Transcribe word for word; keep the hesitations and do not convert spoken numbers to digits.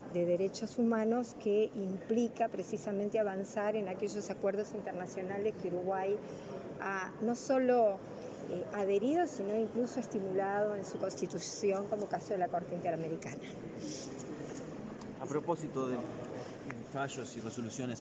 de derechos humanos que implica precisamente avanzar en aquellos acuerdos internacionales que Uruguay ha no solo eh, adherido, sino incluso estimulado en su constitución, como caso de la Corte Interamericana. A propósito de fallos y resoluciones